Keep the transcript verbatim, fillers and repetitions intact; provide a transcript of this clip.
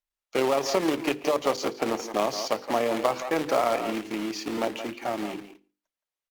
Fe welsom ni guto dros y penwythnos ac mae e'n fachgen da i fi sy'n medru canu.